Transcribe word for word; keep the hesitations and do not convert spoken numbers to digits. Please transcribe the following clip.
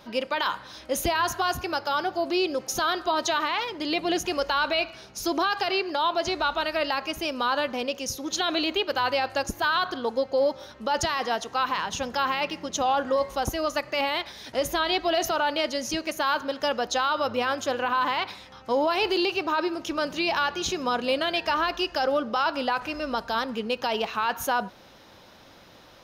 गिर पड़ा। इससे आसपास के मकानों को भी नुकसान पहुंचा है। दिल्ली पुलिस के मुताबिक सुबह करीब नौ बजे बापानगर इलाके से इमारत ढहने की सूचना मिली थी। बता दें अब तक सात लोगों को बचाया जा चुका है। आशंका है कि कुछ और लोग फंसे हो सकते हैं। स्थानीय पुलिस और अन्य एजेंसियों के साथ मिलकर बचाव अभियान चल रहा है। वहीं दिल्ली की भावी मुख्यमंत्री आतिशी मरलेना ने कहा कि करोल बाग इलाके में मकान गिरने का यह हादसा